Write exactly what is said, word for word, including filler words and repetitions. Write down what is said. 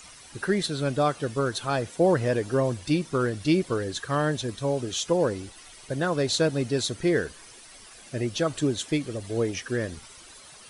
The creases on Doctor Bird's high forehead had grown deeper and deeper as Carnes had told his story, but now they suddenly disappeared, and he jumped to his feet with a boyish grin.